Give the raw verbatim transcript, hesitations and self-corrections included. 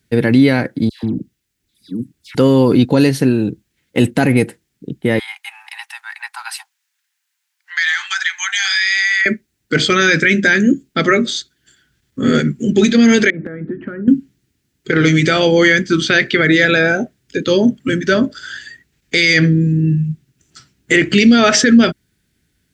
celebraría y, y todo, y cuál es el, el target que hay en, en, este, en esta ocasión. Mira, un matrimonio de personas de treinta años, aprox, uh, un poquito menos de treinta, veintiocho años, pero los invitados, obviamente, tú sabes que varía la edad de todos los invitados. Eh, el clima va a ser más